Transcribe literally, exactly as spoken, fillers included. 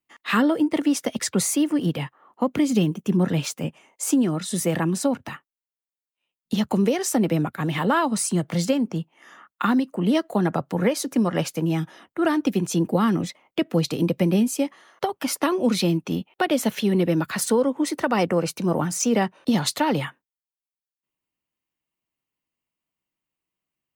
Halo intervista eksklusivu ida ao presidente Timor-Leste, senhor José Ramos Horta. E a conversa nebe makami halao, senhor presidente, ami kuliah kona pa progresso Timor-Leste niang durante vinte e cinco anos depois da independência, to questão urgente para desafio nebe makasoro os trabalhadores timor-ansira e Austrália.